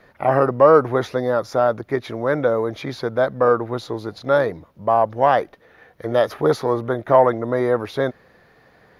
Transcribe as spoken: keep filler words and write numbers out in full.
I heard a bird whistling outside the kitchen window, and she said that bird whistles its name, Bob White, and that whistle has been calling to me ever since.